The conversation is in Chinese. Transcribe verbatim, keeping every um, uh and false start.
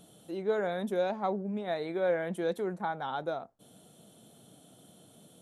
一个人觉得他污蔑，一个人觉得就是他拿的。